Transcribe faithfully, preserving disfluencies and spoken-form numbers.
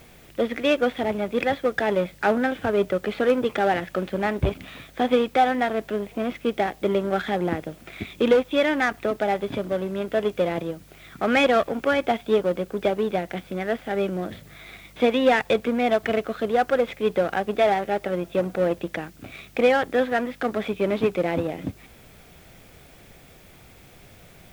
Los griegos, al añadir las vocales a un alfabeto que solo indicaba las consonantes, facilitaron la reproducción escrita del lenguaje hablado, y lo hicieron apto para el desenvolvimiento literario. Homero, un poeta ciego de cuya vida casi nada sabemos, sería el primero que recogería por escrito aquella larga tradición poética. Creó dos grandes composiciones literarias.